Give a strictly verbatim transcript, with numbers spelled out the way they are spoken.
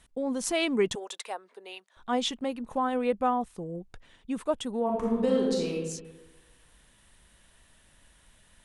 All the same, retorted Campany, I should make inquiry at Barthorpe. You've got to go on probabilities.